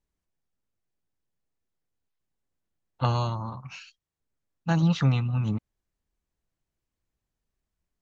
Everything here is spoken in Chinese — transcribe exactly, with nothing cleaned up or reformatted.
哦，那英雄联盟里面。